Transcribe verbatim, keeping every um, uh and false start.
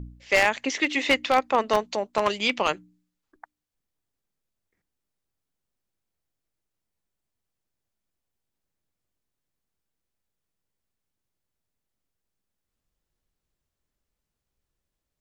Faire. Qu'est-ce que tu fais toi pendant ton temps libre?